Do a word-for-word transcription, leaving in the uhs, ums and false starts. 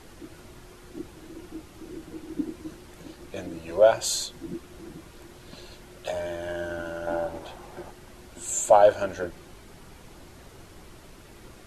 in the U S and five hundred